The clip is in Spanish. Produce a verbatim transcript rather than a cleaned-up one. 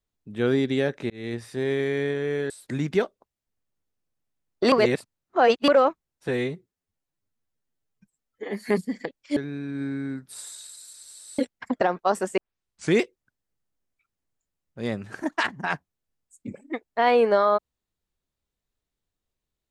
Yo diría que ese es litio. Liquid. Es, Hỏi bro. sí. El... s- Tramposo, sí. ¿Sí? Bien. Ay, no.